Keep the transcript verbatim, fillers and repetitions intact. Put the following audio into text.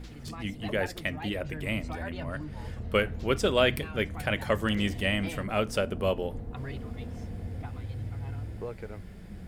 you, you guys can't be at the games anymore. But what's it like, like kind of covering these games from outside the bubble? I'm ready to race. Got my IndyCar hat on. Look at him.